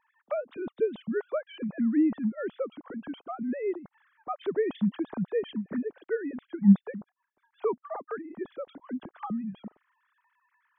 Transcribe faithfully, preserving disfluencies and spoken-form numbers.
But just as reflection and reason are subsequent to spontaneity, observation to sensation, and experience to instinct, so property is subsequent to communism.